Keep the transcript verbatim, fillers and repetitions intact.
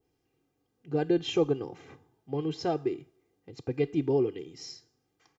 Garden Stroganoff Monsunabe and Spaghetti Bolognese